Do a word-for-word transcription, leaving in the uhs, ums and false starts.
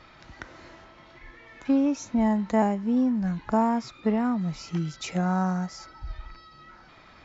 песня дави на газ прямо сейчас